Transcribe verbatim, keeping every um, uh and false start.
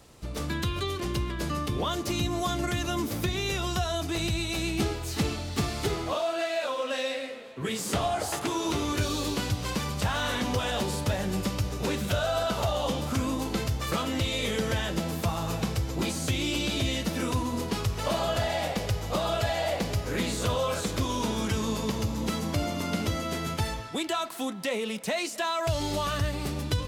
One team, one rhythm, feel the beat. Ole, ole, Resource Guru. Time well spent with the whole crew. From near and far, we see it through. Ole, ole, Resource Guru. We dog food daily, taste our own wine.